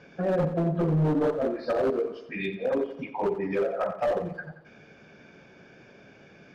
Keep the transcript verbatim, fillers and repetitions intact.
en puntos muy localizados de los Pirineos y Cordillera Cantábrica.